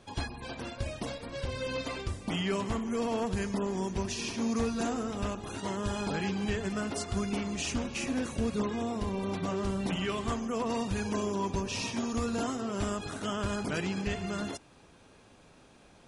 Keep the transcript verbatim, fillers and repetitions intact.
بیا همراه ما با شور و لبخند بر این نعمت کنیم شکر خداوند. بیا همراه ما با شور و لبخند بر این نعمت